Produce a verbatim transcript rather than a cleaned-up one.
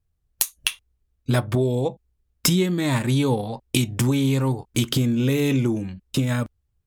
Labwor tye me aryo i dwiro i kin lee lum.